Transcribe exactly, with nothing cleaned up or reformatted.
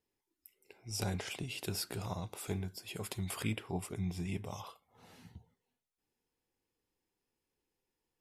Sein schlichtes Grab findet sich auf dem Friedhof in Seebach.